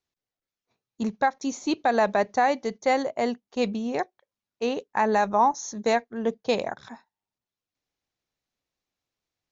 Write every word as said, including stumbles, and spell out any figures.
Il participe à la bataille de Tel el-Kébir et à l'avance vers Le Caire.